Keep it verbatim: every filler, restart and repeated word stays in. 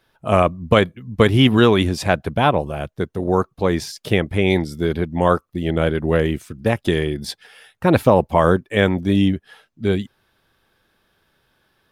Uh, but but he really has had to battle that, that the workplace campaigns that had marked the United Way for decades kind of fell apart. And the the